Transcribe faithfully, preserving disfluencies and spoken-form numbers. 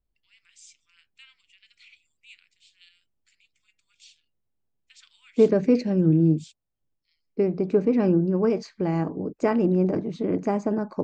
我也蛮喜欢的，但是我觉得那个太油腻了，就是肯定不会多吃，但是偶尔吃对的，非常油腻。对对，就非常油腻，我也吃不来。我家里面的就是家乡的口